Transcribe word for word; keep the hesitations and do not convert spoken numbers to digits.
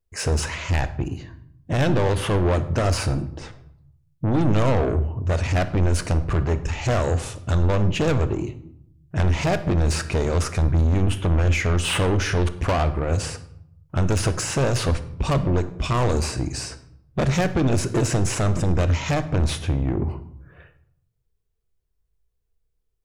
makes us happy, and also what doesn't. We know that happiness can predict health and longevity, and happiness scales can be used to measure social progress and the success of public policies. But happiness isn't something that happens to you.